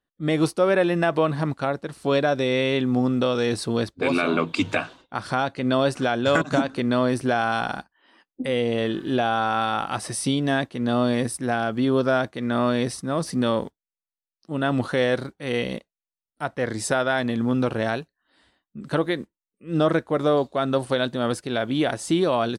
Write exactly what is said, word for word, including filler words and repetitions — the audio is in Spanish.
Me gustó ver a Helena Bonham Carter fuera del mundo de su esposo. De la loquita. Ajá, que no es la loca, que no es la, eh, la asesina, que no es la viuda, que no es, ¿no? Sino una mujer eh, aterrizada en el mundo real. Creo que no recuerdo cuándo fue la última vez que la vi así, o